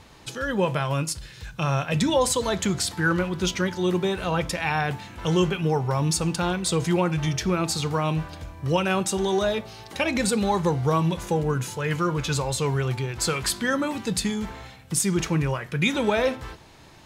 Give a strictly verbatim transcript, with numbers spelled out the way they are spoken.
It's very well balanced. Uh, I do also like to experiment with this drink a little bit. I like to add a little bit more rum sometimes. So if you wanted to do two ounces of rum, one ounce of Lillet, kind of gives it more of a rum forward flavor, which is also really good. So experiment with the two and see which one you like. But either way,